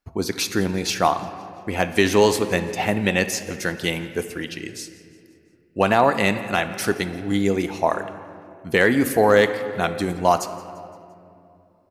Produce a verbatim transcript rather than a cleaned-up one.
was extremely strong. We had visuals within ten minutes of drinking the three Gs. One hour in, and I'm tripping really hard. Very euphoric, and I'm doing lots of